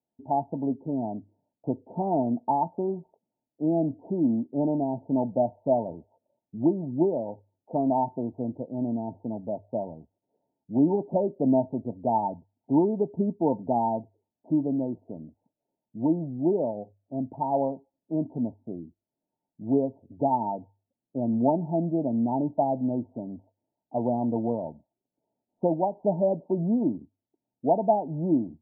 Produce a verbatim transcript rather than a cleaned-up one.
possibly can to turn authors into international bestsellers. We will turn authors into international bestsellers. We will take the message of God through the people of God to the nations. We will empower intimacy with God in one hundred ninety-five nations around the world. So what's ahead for you? What about you?